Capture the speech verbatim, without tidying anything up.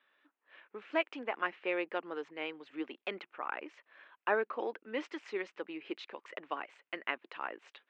Reflecting that my fairy godmother's name was really Enterprise, I recalled Mister Cyrus W. Hitchcock's advice and advertised.